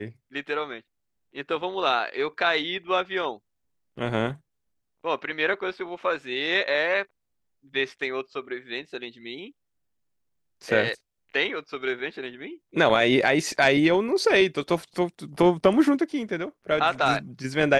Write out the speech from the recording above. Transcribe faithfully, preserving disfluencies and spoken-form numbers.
Literalmente. Então vamos lá. Eu caí do avião. Aham. Bom, a primeira coisa que eu vou fazer é ver se tem outros sobreviventes além de mim. É, Certo. tem outros sobreviventes além de mim? Não, aí, aí, aí eu não sei. Tô, tô, tô, tô- tamo junto aqui, entendeu? Pra Ah, des- tá. desvendar